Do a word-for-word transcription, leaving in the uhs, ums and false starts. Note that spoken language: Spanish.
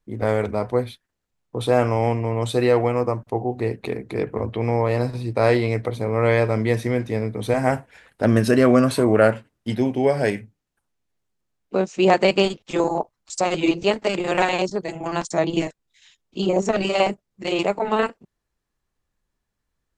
Y la verdad, pues, o sea, no, no, no sería bueno tampoco que, que, que de pronto uno vaya a necesitar y en el parcial no le vaya tan bien, ¿sí me entiendes? Entonces, ajá, también sería bueno asegurar. ¿Y tú, tú vas a ir? Pues fíjate que yo, o sea, yo el día anterior a eso tengo una salida y esa salida es de ir a comer